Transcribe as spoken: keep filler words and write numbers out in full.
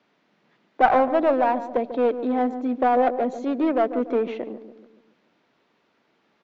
but over the last decade it has developed a seedy reputation.